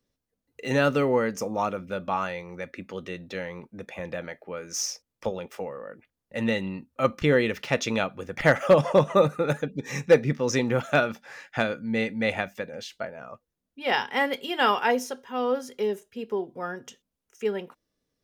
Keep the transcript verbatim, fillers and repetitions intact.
In other words, a lot of the buying that people did during the pandemic was pulling forward, and then a period of catching up with apparel that people seem to have have may may have finished by now. Yeah, and, you know, I suppose if people weren't feeling